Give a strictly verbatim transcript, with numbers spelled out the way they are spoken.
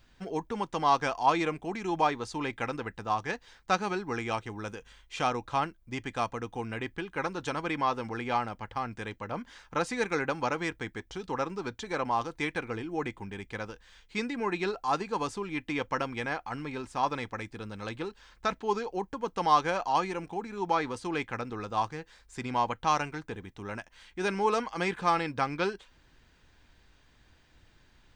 ஒட்டுமொத்தமாக ஆயிரம் கோடி ரூபாய் வசூலை கடந்துவிட்டதாக தகவல் வெளியாகியுள்ளது. ஷாருக் கான், தீபிகா படுகோன் நடிப்பில் கடந்த ஜனவரி மாதம் வெளியான பட்டான் திரைப்படம் ரசிகர்களிடம் வரவேற்பை பெற்று தொடர்ந்து வெற்றிகரமாக தியேட்டர்களில் ஓடிக்கொண்டிருக்கிறது. ஹிந்தி மொழியில் அதிக வசூல் ஈட்டிய படம் என அண்மையில் சாதனை படைத்திருந்த நிலையில் தற்போது ஒட்டுமொத்தமாக ஆயிரம் கோடி ரூபாய் வசூலை கடந்துள்ளதாக சினிமா வட்டாரங்கள் தெரிவித்துள்ளன. இதன் மூலம் அமீர் கானின் டங்கல்